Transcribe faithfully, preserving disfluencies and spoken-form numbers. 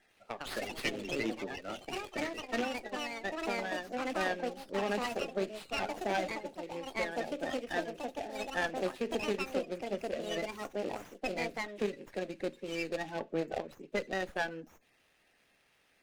upsetting too many people, you know. And also, um, um, we want to sort of reach outside of the news area, but um, the Kids Activity sort of implicit in it, you know, food that's going to be good for you, going to help with obviously fitness and